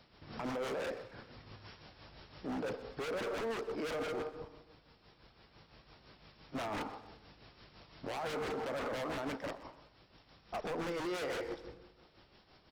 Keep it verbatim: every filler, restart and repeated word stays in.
அந்த இந்த பிறப்பு இறப்பு நாம் வாழ்வு பிறக்கிறோம்னு நினைக்கிறோம். உண்மையிலேயே